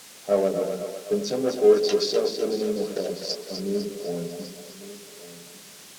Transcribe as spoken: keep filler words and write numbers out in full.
However, then some reports of self-limiting effects on newborn